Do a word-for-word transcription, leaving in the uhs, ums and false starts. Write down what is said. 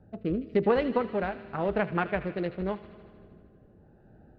En fin, se puede incorporar a otras marcas de teléfono